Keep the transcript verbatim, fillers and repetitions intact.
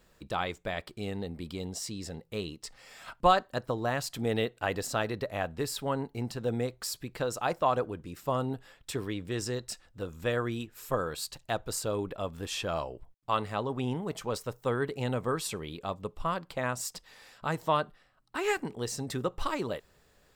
dive back in and begin season eight. But at the last minute, I decided to add this one into the mix because I thought it would be fun to revisit the very first episode of the show. On Halloween, which was the third anniversary of the podcast, I thought I hadn't listened to the pilot.